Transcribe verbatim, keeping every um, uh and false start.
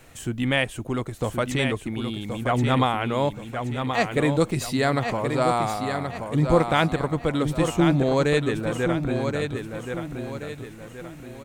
su di me, su quello che sto su facendo, me, che mi, che mi dà una mano, mi dà una mano, eh, credo che sia una cosa, credo che sia una cosa importante proprio per lo stesso umore del, del, del, del, del, del, del, del, del